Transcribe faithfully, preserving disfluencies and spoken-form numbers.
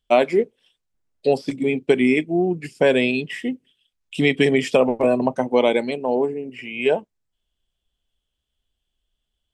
conseguir um emprego diferente que me permite trabalhar numa carga horária menor hoje em dia.